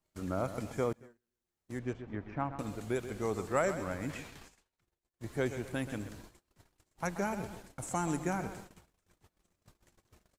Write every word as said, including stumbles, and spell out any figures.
enough until you're just you're chomping at the bit to go to the driving range because you're thinking, I got it. I finally got it.